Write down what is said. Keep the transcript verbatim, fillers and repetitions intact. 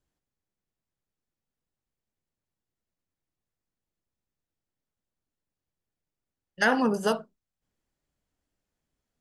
لا، ما بالظبط.